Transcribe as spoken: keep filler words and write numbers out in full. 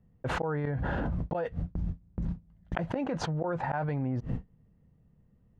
for you, but I think it's worth having these